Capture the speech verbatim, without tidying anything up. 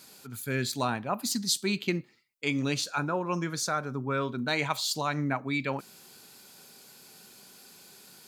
for the first line. Obviously, they're speaking English. I know they're on the other side of the world and they have slang that we don't.